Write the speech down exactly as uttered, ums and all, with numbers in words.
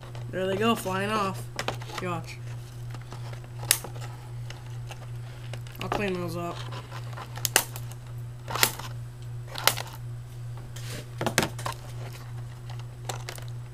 There they go, flying off. Watch. I'll clean those up.